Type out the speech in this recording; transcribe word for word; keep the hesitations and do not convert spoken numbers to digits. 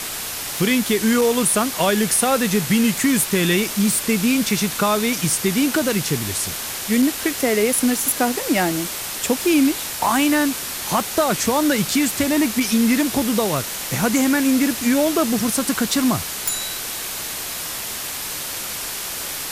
Frink'e üye olursan aylık sadece bin iki yüz T L'ye istediğin çeşit kahveyi istediğin kadar içebilirsin. Günlük kırk T L'ye sınırsız kahve mi yani? Çok iyiymiş. Aynen. Hatta şu anda iki yüz T L'lik bir indirim kodu da var. E hadi hemen indirip üye ol da bu fırsatı kaçırma.